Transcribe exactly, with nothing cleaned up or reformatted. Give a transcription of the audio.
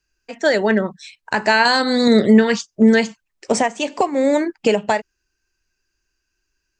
Esto de, bueno, acá mm, no es, no es, o sea, sí es común que los padres